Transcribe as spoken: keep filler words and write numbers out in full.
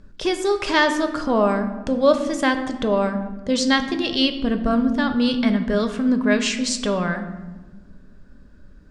Kizzle Kazzle Core, the wolf is at the door. There's nothing to eat but a bone without meat and a bill from the grocery store.